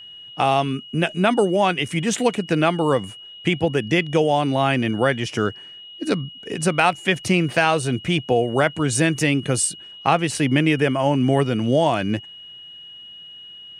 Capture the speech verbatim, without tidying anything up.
Um, n- number one, if you just look at the number of people that did go online and register, it's a it's about fifteen thousand people representing, because obviously many of them own more than one.